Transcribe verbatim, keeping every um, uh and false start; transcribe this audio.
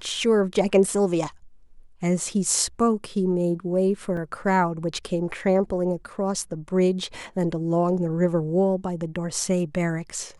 sure of Jack and Sylvia." As he spoke, he made way for a crowd which came trampling across the bridge and along the river wall by the d'Orsay barracks.